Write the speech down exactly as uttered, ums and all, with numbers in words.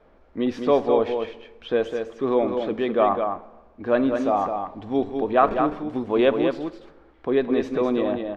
miejscowość, przez którą przebiega granica dwóch powiatów, dwóch województw. Po jednej stronie